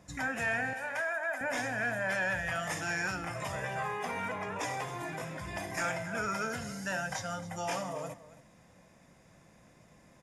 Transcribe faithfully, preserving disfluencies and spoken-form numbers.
Göle yandayım, gönlümde açan var.